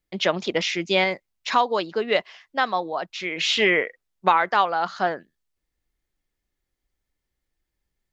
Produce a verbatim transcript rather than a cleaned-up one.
整体的时间超过一个月，那么我只是玩到了很